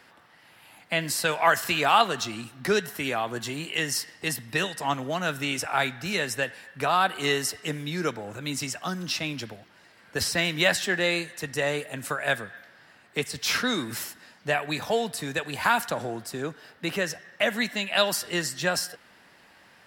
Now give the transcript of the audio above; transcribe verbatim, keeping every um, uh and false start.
And so our theology, good theology, is, is built on one of these ideas that God is immutable. That means he's unchangeable. The same yesterday, today, and forever. It's a truth that we hold to, that we have to hold to, because everything else is just